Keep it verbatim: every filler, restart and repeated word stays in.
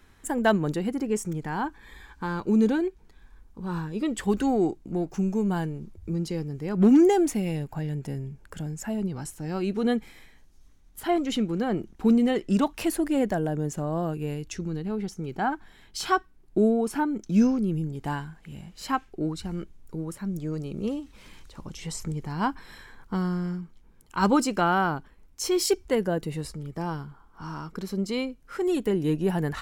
상담 먼저 해드리겠습니다. 아, 오늘은 와 이건 저도 뭐 궁금한 문제였는데요. 몸냄새에 관련된 그런 사연이 왔어요. 이분은 사연 주신 분은 본인을 이렇게 소개해달라면서 예, 주문을 해오셨습니다. 샵 오삼육 님입니다. 예, 샵 오삼육 님이 적어주셨습니다. 아, 아버지가 칠십 대가 되셨습니다. 아, 그래서인지 흔히들 얘기하는